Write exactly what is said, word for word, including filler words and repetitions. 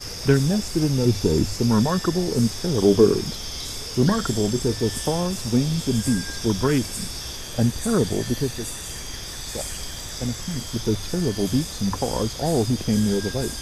There nested in those days some remarkable and terrible birds. Remarkable because their claws, wings, and beaks were brazen, and terrible because they such and attacked with their terrible beaks and claws all who came near the lake.